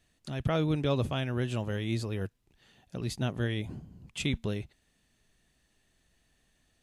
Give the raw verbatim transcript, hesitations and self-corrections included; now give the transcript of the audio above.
I probably wouldn't be able to find an original very easily, or at least not very cheaply.